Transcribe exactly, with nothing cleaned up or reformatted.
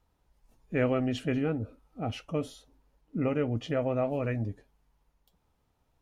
Hego hemisferioan askoz lore gutxiago dago oraindik.